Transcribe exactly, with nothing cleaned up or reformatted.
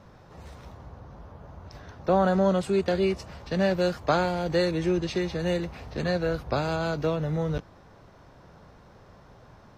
Dans un monde ensuite arrête, je ne veux pas des bijoux de chez Chanel, je ne veux pas dans le monde.